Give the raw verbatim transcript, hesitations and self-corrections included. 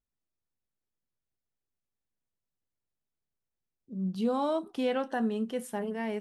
Yo quiero también que salga